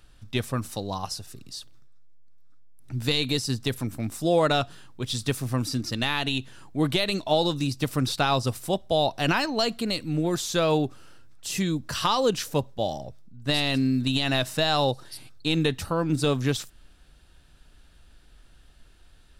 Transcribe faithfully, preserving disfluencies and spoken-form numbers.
different philosophies. Vegas is different from Florida, which is different from Cincinnati. We're getting all of these different styles of football, and I liken it more so to college football than the N F L in the terms of just